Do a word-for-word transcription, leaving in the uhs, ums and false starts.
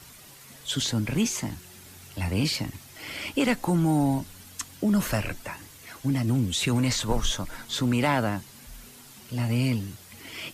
Su sonrisa, la de ella, era como una oferta, un anuncio, un esbozo. Su mirada, la de él,